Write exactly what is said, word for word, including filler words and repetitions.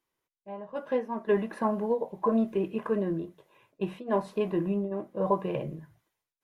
Elle représente le Luxembourg au Comité économique et financier de l'Union européenne.